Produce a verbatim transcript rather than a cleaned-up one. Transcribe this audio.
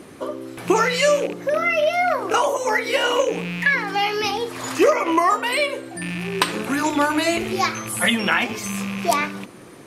Who are you? Who are you? No, who are you? I'm a mermaid. You're a mermaid? A real mermaid? Yes. Are you nice? Yeah.